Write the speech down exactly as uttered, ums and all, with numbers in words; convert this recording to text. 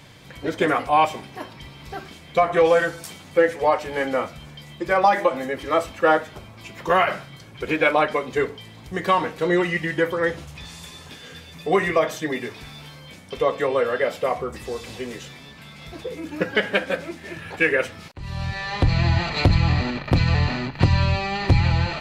This came out awesome. Talk to you all later. Thanks for watching, and uh, hit that like button. And if you're not subscribed, subscribe. But hit that like button too. Give me a comment. Tell me what you do differently, or what you'd like to see me do. I'll talk to you all later. I got to stop her before it continues. See you guys.